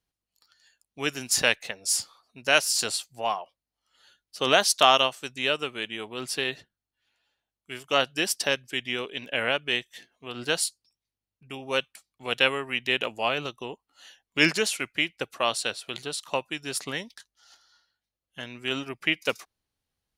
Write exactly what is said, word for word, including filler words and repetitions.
within seconds. That's just wow. So let's start off with the other video. We'll say we've got this TED video in Arabic. We'll just do what whatever we did a while ago. We'll just repeat the process. We'll just copy this link and we'll repeat the